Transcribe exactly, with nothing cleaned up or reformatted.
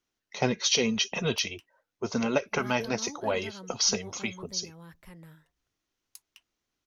can exchange energy with an electromagnetic wave of same frequency.